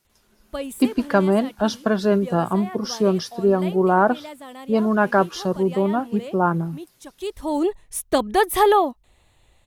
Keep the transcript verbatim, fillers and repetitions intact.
Típicament es presenta en porcions triangulars i en una capsa rodona i plana. मी चकित होऊन स्तब्धच झालो.